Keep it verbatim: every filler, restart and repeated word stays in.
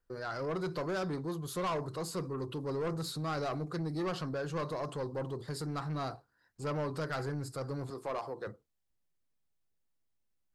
يعني الورد الطبيعي بيبوظ بسرعة وبيتأثر بالرطوبة، الورد الصناعي لا، ممكن نجيبه عشان بيعيش وقت أطول برضه، بحيث إن احنا زي ما قلت لك عايزين نستخدمه في الفرح وكده.